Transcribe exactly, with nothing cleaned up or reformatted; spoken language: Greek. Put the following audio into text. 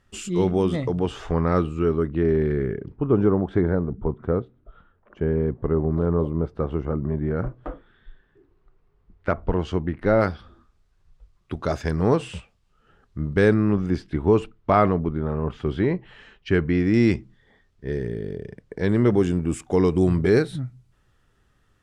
Όπως, ναι. όπως φωνάζω εδώ και που τον καιρό μου ξεκινάει το podcast και προηγουμένως μες στα social media, τα προσωπικά του καθενός μπαίνουν δυστυχώς πάνω από την ανόρθωση και επειδή δεν ε, είμαι από τους κολοτούμπες, mm.